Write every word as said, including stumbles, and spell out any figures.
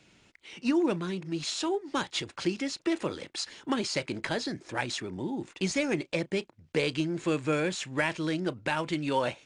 You remind me so much of Cletus Bifferlips, my second cousin thrice removed. Is there an epic begging for verse rattling about in your